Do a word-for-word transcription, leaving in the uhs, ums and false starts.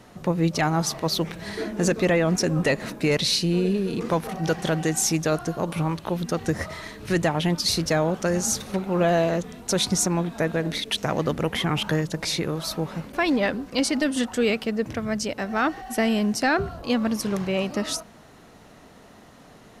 Powiedziana w sposób zapierający dech w piersi i powrót do tradycji, do tych obrządków, do tych wydarzeń, co się działo, to jest w ogóle coś niesamowitego, jakby się czytało dobrą książkę, tak się słucha. Fajnie. Ja się dobrze czuję, kiedy prowadzi Ewa zajęcia. Ja bardzo lubię jej też